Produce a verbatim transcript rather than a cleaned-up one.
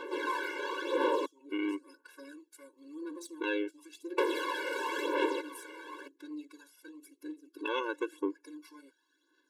فاهم؟ فمن وانا بسمع مفيش تاني التانية كده في فيلم في التالت اه هتفهم. بتكلم شوية